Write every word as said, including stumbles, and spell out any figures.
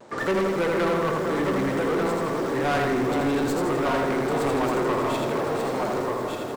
Academic background of twenty methodologies, A I engineers, A I